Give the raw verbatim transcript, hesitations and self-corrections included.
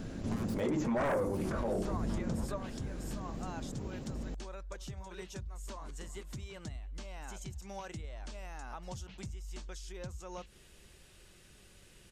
Maybe tomorrow it will be cold. Почему влечет на сон? Здесь дельфины, нет. Здесь есть море, нет. А может быть здесь есть большие золотые